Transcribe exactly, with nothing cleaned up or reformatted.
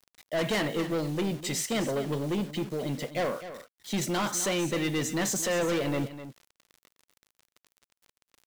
again, it will lead to scandal. It will lead people into error. He's not saying that it is necessarily an